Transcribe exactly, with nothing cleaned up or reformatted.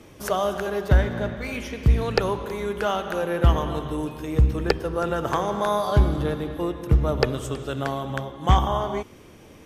सागर जय कपीश थियो लोक उजागर रामदूत यथुलित बल धामा अंजनी पुत्र पवन सुत नामा महावीर।